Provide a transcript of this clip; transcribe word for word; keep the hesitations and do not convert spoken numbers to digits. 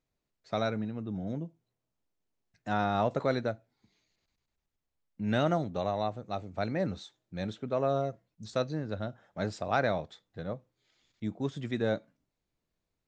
Salário mínimo do mundo. A alta qualidade. Não, não, o dólar lá, lá vale menos. Menos que o dólar dos Estados Unidos, aham. Mas o salário é alto, entendeu? E o custo de vida.